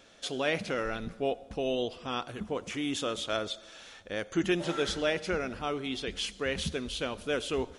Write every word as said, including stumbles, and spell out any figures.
this letter and what Paul, ha- what Jesus has uh, put into this letter and how he's expressed himself there. So